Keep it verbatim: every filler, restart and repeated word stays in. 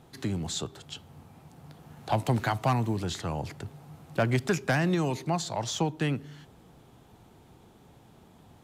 гэдэг юм улсууд очив. Том том компаниуд үйл ажиллагаа болдог. Яг гэтэл дайны улмаас Оросуудын